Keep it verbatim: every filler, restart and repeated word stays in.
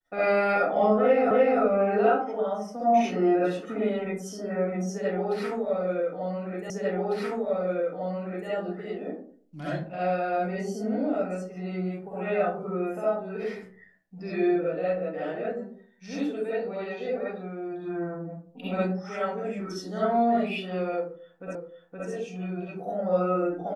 Heu, en vrai vrai, heu, là pour l'instant j'ai bah, surtout les mes petits, heu, mes petits allers-retours, heu, en Angleterre allers-retours, heu, en Angleterre de prévus. Ouais. Heu, mais sinon, heu, bah, c'était les les projets un peu phares de de, bah, là, de la période. Juste le fait de voyager, ouais, de de bah, de bouger un peu du quotidien et puis, heu, bah, tu sais, tu de de prendre, heu, de prendre